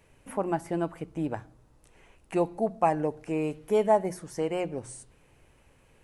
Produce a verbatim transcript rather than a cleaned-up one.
Información objetiva, que ocupa lo que queda de sus cerebros